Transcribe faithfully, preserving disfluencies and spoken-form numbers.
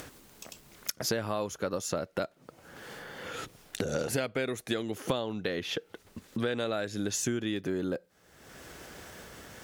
se hauska tossa, että sehän perusti jonkun foundation venäläisille syrjityille